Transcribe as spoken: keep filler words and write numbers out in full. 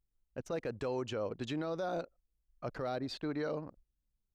It's like a dojo. Did you know that? A karate studio?